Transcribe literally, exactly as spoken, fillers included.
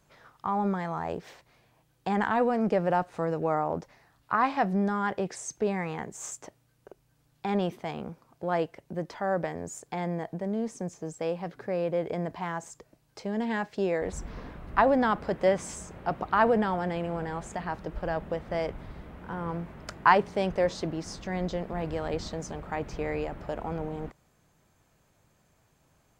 all of my life, and I wouldn't give it up for the world. I have not experienced anything like the turbines and the nuisances they have created in the past two and a half years. I would not put this up, I would not want anyone else to have to put up with it. Um, I think there should be stringent regulations and criteria put on the wind.